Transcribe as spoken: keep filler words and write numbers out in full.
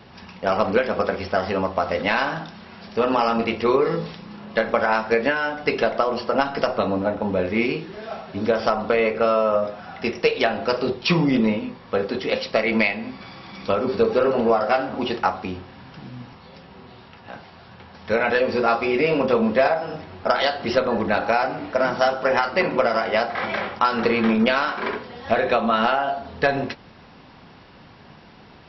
Ya, alhamdulillah dapat registrasi nomor patennya. Cuman malam tidur, dan pada akhirnya tiga tahun setengah kita bangunkan kembali hingga sampai ke titik yang ketujuh ini, baru tujuh eksperimen, baru betul-betul mengeluarkan wujud api. Ya. Dengan adanya wujud api ini, mudah-mudahan rakyat bisa menggunakan, karena saya prihatin kepada rakyat, antri minyak, harga mahal, dan